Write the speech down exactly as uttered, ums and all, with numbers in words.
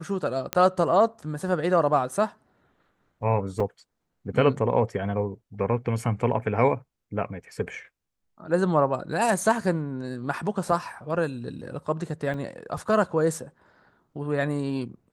شوتر، اه ثلاث طلقات من مسافه بعيده ورا بعض، صح؟ اه بالظبط. بثلاث امم. طلقات يعني لو ضربت مثلا طلقة في الهواء لا ما يتحسبش. لازم ورا بعض. لا الصح كان محبوكه صح، ورا ال- ال- الالقاب دي كانت يعني افكارها كويسه، ويعني